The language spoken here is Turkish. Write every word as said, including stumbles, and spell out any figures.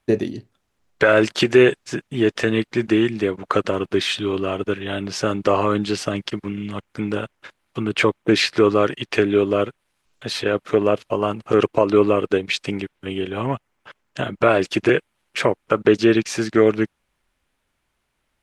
de değil. Belki de yetenekli değil diye bu kadar dışlıyorlardır. Yani sen daha önce sanki bunun hakkında bunu çok dışlıyorlar, iteliyorlar, şey yapıyorlar falan, hırpalıyorlar demiştin gibime geliyor ama yani belki de çok da beceriksiz gördük.